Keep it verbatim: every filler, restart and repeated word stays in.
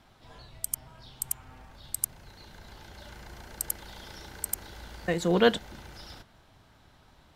It's ordered.